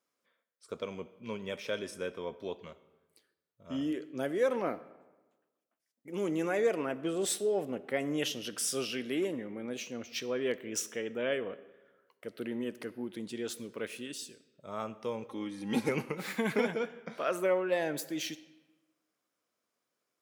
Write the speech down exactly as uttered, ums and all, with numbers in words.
с которым мы ну, не общались до этого плотно. И, наверное, ну не наверное, а безусловно, конечно же, к сожалению, мы начнем с человека из скайдайва, который имеет какую-то интересную профессию. Антон Кузьмин. Поздравляем с тысячей...